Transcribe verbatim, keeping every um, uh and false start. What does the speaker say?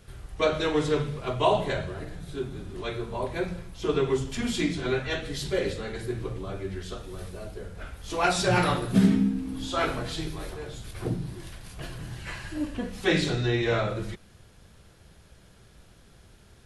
But there was a, a bulkhead, right? So, like a bulkhead. So there was two seats and an empty space. And I guess they put luggage or something like that there. So I sat on the side of my seat like this, facing the, uh, the